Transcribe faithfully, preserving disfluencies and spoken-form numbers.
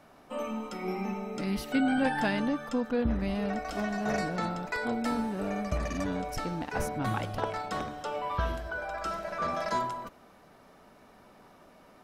Ich finde keine Kugel mehr. Tralala, tralala. Jetzt gehen wir erstmal weiter.